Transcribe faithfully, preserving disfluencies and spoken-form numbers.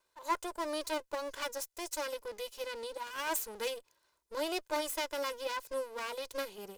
अटोको metre पङ्खा जस्तै चलेको देखेर निराश हुँदै मैले पैसाका लागि आफ्नो वालेटमा हेरेँ।